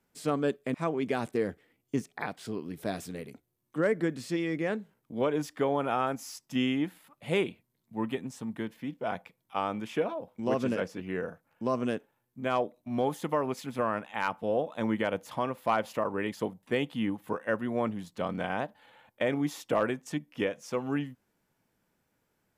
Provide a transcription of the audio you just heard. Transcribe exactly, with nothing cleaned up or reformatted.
Summit and how we got there is absolutely fascinating. Greg, good to see you again. What is going on, Steve? Hey, we're getting some good feedback on the show. Loving it. Which is nice to hear. Loving it. Now, most of our listeners are on Apple, and we got a ton of five-star ratings, so thank you for everyone who's done that. And we started to get some reviews.